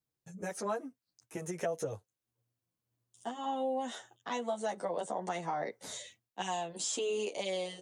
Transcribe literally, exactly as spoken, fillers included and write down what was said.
Next one, Kinsey Kelto. Oh, I love that girl with all my heart. Um, she is